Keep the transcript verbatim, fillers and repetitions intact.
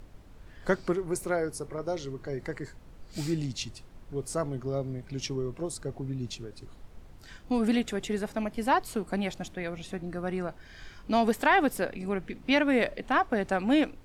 Как выстраиваются продажи ВК и как их увеличить? Вот самый главный ключевой вопрос, как увеличивать их. Ну, увеличивать через автоматизацию, конечно, что я уже сегодня говорила. Но выстраиваться, я говорю, первые этапы, это мы